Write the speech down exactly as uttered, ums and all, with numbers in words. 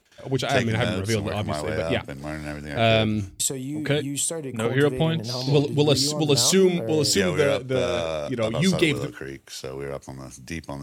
which I mean I haven't revealed it obviously, but yeah. And learning everything um, so you okay. you started no hero points. We'll we'll, ass- we'll assume mountain, we'll assume yeah, we the, up, the uh, you know you gave the creek, so we were up on the deep on